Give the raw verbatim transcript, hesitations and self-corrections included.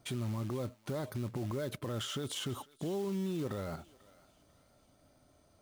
женщина могла так напугать прошедших полмира?